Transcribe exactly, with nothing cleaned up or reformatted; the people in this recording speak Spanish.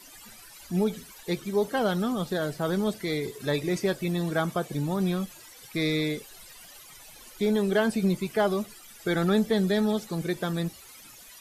muy equivocada, ¿no? O sea, sabemos que la iglesia tiene un gran patrimonio, que tiene un gran significado, pero no entendemos concretamente